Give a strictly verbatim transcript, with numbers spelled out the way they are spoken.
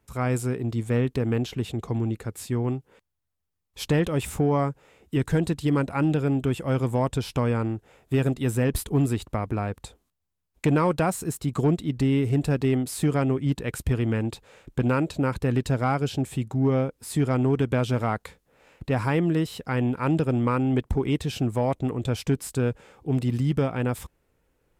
Reise in die Welt der menschlichen Kommunikation. Stellt euch vor, ihr könntet jemand anderen durch eure Worte steuern, während ihr selbst unsichtbar bleibt. Genau das ist die Grundidee hinter dem Cyranoid-Experiment, benannt nach der literarischen Figur Cyrano de Bergerac, der heimlich einen anderen Mann mit poetischen Worten unterstützte, um die Liebe einer Frau